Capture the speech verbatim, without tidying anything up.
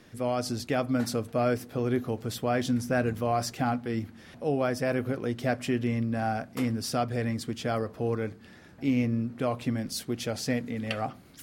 Advises governments of both political persuasions. That advice can't be always adequately captured in uh, in the subheadings which are reported in documents which are sent in error.